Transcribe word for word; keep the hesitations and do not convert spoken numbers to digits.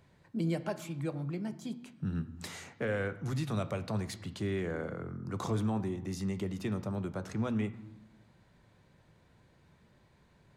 Mais il n'y a pas de figure emblématique. Mmh. Euh, vous dites on n'a pas le temps d'expliquer euh, le creusement des, des inégalités, notamment de patrimoine, mais